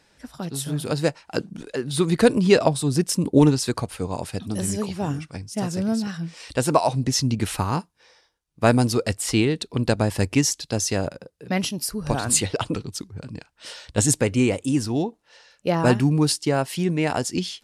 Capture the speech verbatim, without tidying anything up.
Gefreut schon. So, also wir, also wir könnten hier auch so sitzen, ohne dass wir Kopfhörer auf hätten und das ist wirklich wahr. Sprechen. Das ist ja, will man so. machen. Das ist aber auch ein bisschen die Gefahr, weil man so erzählt und dabei vergisst, dass ja Menschen zuhören. Potenziell andere zuhören. Ja. Das ist bei dir ja eh so, ja. weil du musst ja viel mehr als ich